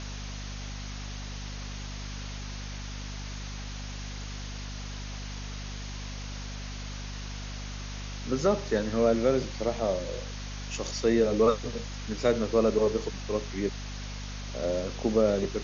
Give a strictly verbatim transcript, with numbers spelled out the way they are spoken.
بالظبط، يعني هو الفاريز بصراحة شخصية، الواد من ساعة ما اتولد وهو بياخد بطولات كبيرة. آه، كوبا